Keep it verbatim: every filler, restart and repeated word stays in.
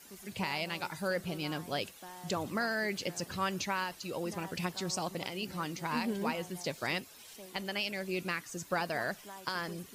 Okay, and I got her opinion of like, don't merge. It's a contract. You always want to protect yourself in any contract. Mm-hmm. Why is this different? And then I interviewed Max's brother. Um,